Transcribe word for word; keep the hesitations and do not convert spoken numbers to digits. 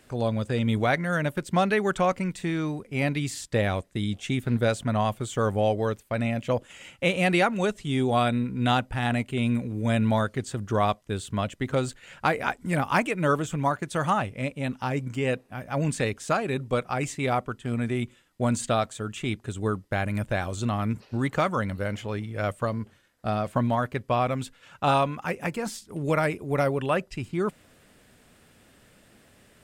along with Amy Wagner. And if it's Monday, we're talking to Andy Stout, the Chief Investment Officer of Allworth Financial. Hey, Andy, I'm with you on not panicking when markets have dropped this much because I, I you know, I get nervous when markets are high, and, and I get, I, I won't say excited, but I see opportunity when stocks are cheap because we're batting a thousand on recovering eventually uh, from uh, from market bottoms. Um, I, I guess what I what I would like to hear